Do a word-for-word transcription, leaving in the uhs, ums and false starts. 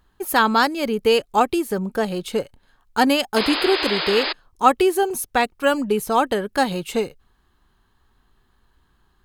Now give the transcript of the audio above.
સામાન્ય રીતે ઓટીઝમ કહે છે અને અધિકૃત રીતે ઓટિઝમ સ્પેક્ટ્રમ ડિસઓર્ડર કહે છે.